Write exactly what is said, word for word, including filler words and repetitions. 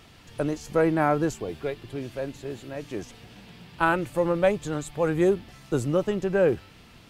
and it's very narrow this way, great between fences and edges. And from a maintenance point of view, there's nothing to do.